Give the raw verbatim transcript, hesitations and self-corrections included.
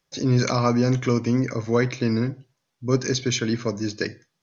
In his Arabian clothing of white linen, bought especially for this day.